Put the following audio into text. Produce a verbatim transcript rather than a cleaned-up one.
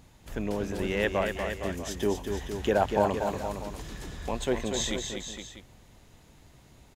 The noise of the airboat, we can still get up on them. Once we can see